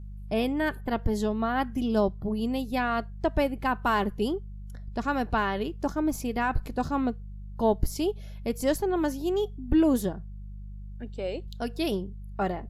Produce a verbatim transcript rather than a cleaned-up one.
ένα τραπεζομάντιλο που είναι για τα παιδικά πάρτι. Το είχαμε πάρει, το είχαμε σιράπ και το είχαμε κόψει έτσι ώστε να μας γίνει μπλούζα. Οκ. Okay. Οκ, okay. Ωραία.